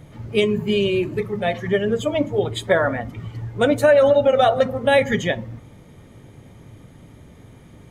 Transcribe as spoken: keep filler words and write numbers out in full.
in the liquid nitrogen in the swimming pool experiment. Let me tell you a little bit about liquid nitrogen.